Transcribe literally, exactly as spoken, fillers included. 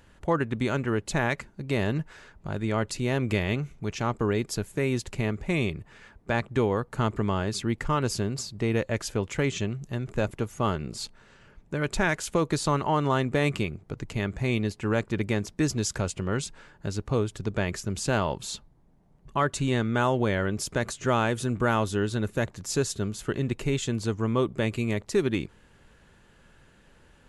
reported to be under attack, again, by the R T M gang, which operates a phased campaign: backdoor, compromise, reconnaissance, data exfiltration, and theft of funds. Their attacks focus on online banking, but the campaign is directed against business customers as opposed to the banks themselves. R T M malware inspects drives and browsers in affected systems for indications of remote banking activity.